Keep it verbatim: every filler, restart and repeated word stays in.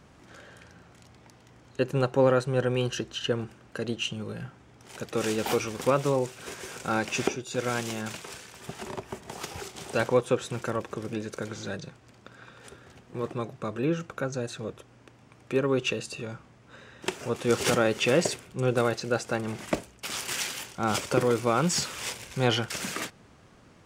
Это на полразмера меньше, чем коричневые, которые я тоже выкладывал а, чуть-чуть ранее. Так, вот, собственно, коробка выглядит как сзади. Вот могу поближе показать. Вот первая часть ее. Вот ее вторая часть. Ну и давайте достанем а, второй ванс. Межа.